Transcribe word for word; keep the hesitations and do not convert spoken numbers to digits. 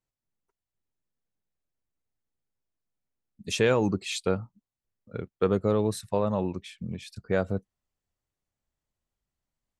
Şey aldık işte. e, Bebek arabası falan aldık şimdi işte kıyafet.